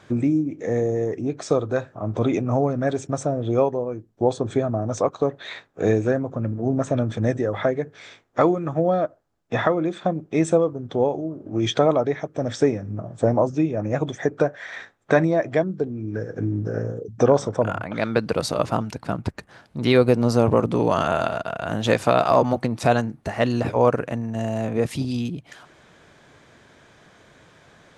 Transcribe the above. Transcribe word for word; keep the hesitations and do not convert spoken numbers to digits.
ليه آه، يكسر ده عن طريق ان هو يمارس مثلا رياضه يتواصل فيها مع ناس اكتر، آه، زي ما كنا بنقول مثلا في نادي او حاجه، او ان هو يحاول يفهم ايه سبب انطوائه ويشتغل عليه حتى نفسيا. فاهم قصدي؟ يعني ياخده في حته تانية جنب ال- ال- الدراسه طبعا. آه، جنب الدراسة. آه، فهمتك فهمتك. دي وجهة نظر برضو. آه، انا شايفها او ممكن فعلا تحل حوار ان آه، بيبقى في